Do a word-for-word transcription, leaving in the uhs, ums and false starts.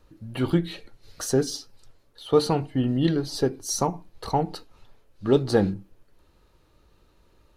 Druckxes, soixante-huit mille sept cent trente Blotzen